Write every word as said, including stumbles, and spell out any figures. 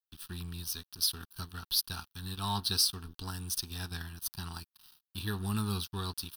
free music to sort of cover up stuff, and it all just sort of blends together, and it's kind of like you hear one of those royalty